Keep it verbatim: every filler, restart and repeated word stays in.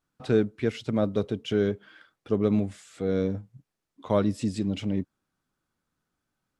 Pierwszy temat dotyczy problemów w koalicji Zjednoczonej